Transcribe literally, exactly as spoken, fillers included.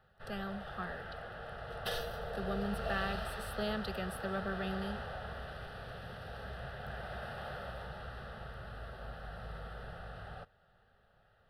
down hard. The woman's bags slammed against the rubber railing.